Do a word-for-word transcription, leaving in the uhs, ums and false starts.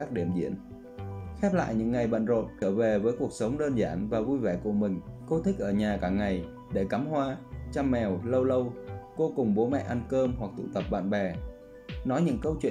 các điểm diễn. Khép lại những ngày bận rộn, trở về với cuộc sống đơn giản và vui vẻ của mình, cô thích ở nhà cả ngày để cắm hoa, chăm mèo. Lâu lâu cô cùng bố mẹ ăn cơm hoặc tụ tập bạn bè, nói những câu chuyện